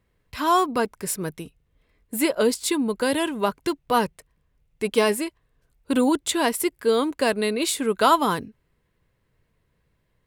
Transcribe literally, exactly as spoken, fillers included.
ٹھاو بدقسمتی ز أسۍ چھ مقرر وقتہٕ پتھ تکیاز روٗد چھ اسہ کٲم کرنہٕ نش رکاوان۔